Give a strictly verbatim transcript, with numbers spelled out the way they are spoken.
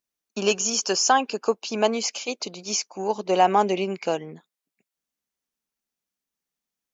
Il existe cinq copies manuscrites du discours de la main de Lincoln.